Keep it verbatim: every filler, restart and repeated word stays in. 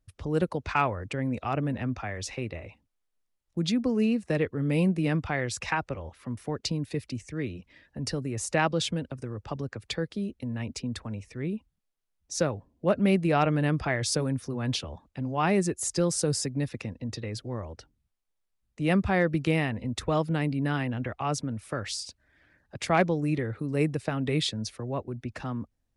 of political power during the Ottoman Empire's heyday. Would you believe that it remained the empire's capital from fourteen fifty-three until the establishment of the Republic of Turkey in nineteen twenty-three? So, what made the Ottoman Empire so influential, and why is it still so significant in today's world? The empire began in twelve ninety-nine under Osman the First, a tribal leader who laid the foundations for what would become